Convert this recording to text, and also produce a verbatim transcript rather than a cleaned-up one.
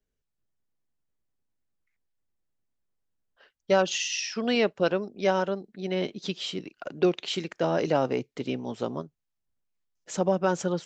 Ya şunu yaparım. Yarın yine iki kişi, dört kişilik daha ilave ettireyim o zaman. Sabah ben sana